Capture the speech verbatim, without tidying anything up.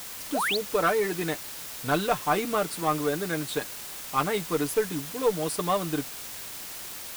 சூப்பரா எழுதினேன், நல்ல ஹை மார்க்ஸ் வாங்குவேன்னு நினைச்சேன். ஆனா இப்ப ரிசல்ட் இவ்ளோ மோசமா வந்திருக்கு.